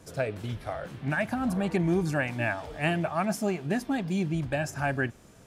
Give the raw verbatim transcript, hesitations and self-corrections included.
type B card. Nikon's making moves right now, and honestly, this might be the best hybrid